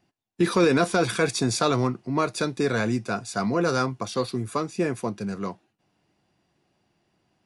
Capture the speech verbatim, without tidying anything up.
Hijo de Nathan Gershon Salomon, un marchante israelita, Samuel Adam pasó su infancia en Fontainebleau.